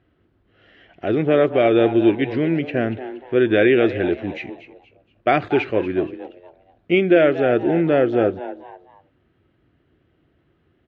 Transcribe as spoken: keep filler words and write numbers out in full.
از اون طرف برادر بزرگه جون میکند ولی دریغ از هله پوچی. بختش خوابیده بود. این در زد، اون در زد.